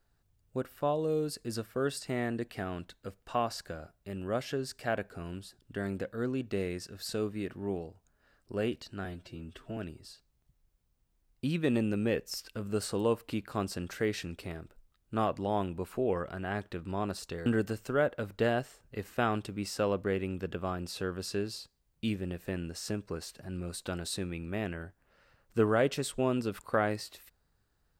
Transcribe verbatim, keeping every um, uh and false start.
What follows is a first-hand account of Pascha in Russia's catacombs during the early days of Soviet rule, late nineteen twenties. Even in the midst of the Solovki concentration camp, not long before an active monastery, under the threat of death if found to be celebrating the divine services, even if in the simplest and most unassuming manner, the righteous ones of Christ